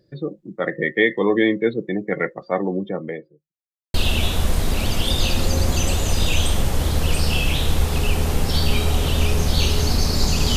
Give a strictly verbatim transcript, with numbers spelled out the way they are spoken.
Eso, y para que quede color bien intenso, tienes que repasarlo muchas veces.